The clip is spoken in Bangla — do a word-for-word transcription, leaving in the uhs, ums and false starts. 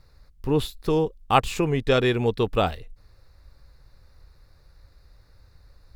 প্রস্থ আটশো মিটারের মতো প্রায়